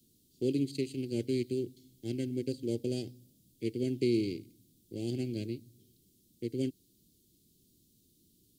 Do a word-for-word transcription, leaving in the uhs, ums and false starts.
polling స్టేషన్లకు అటు ఇటు హండ్రెడ్ మీటర్స్ లోపల ఎటువంటి వాహనం కానీ ఎటువంటి